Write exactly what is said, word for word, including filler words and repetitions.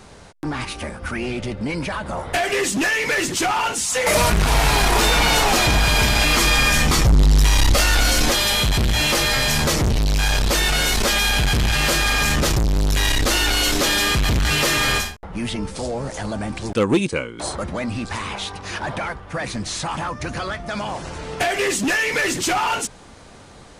Master created Ninjago. And his name is John Cena! Using four elemental Doritos. But when he passed, a dark presence sought out to collect them all. And his name is John